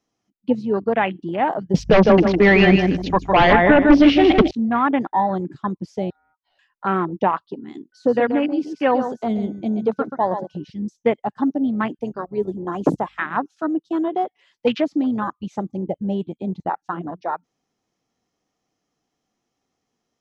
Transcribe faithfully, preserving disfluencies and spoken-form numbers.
gives you a good idea of the skills and experience that's required for a position. It's not an all-encompassing um, document. So there may be skills in, in different qualifications that a company might think are really nice to have from a candidate. They just may not be something that made it into that final job